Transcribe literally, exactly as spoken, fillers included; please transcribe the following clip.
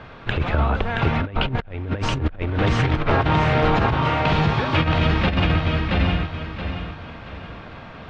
Click hard. Click making payment, making payment, making payment.